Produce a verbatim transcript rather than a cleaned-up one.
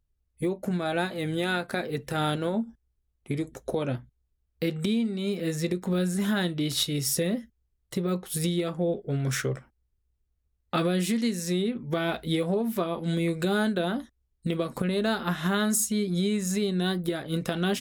y'okumara emyaka etaano ririkukora. Ediini ezirikuba zihandikiise tibakuziihaho omushoro. Abajulizi ba Yehova omu Uganda nibakorera ahansi y'izina rya International